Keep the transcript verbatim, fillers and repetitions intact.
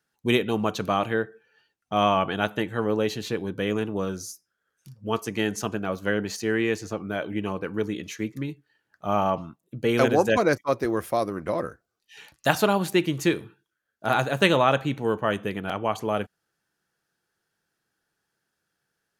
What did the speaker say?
we didn't know much about her. Um, and I think her relationship with Baylan was once again something that was very mysterious and something that, you know, that really intrigued me. Um, Baylan At one is point, def- I thought they were father and daughter. That's what I was thinking too. I, I think a lot of people were probably thinking that. I watched a lot of